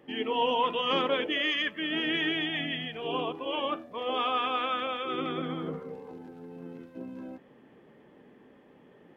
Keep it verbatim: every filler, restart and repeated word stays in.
in odor divino tostar.